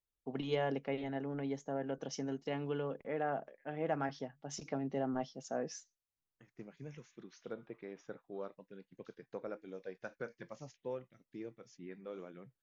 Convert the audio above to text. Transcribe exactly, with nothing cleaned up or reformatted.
cubría, le caían al uno y ya estaba el otro haciendo el triángulo. Era, era magia, básicamente era magia, ¿sabes? ¿Te imaginas lo frustrante que es ser jugar contra un equipo que te toca la pelota y estás, per- te pasas todo el partido persiguiendo el balón?